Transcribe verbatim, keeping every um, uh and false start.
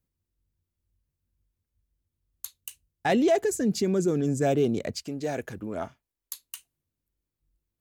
Ali ya kasance mazaunin Zaria ne a cikin jihar Kaduna.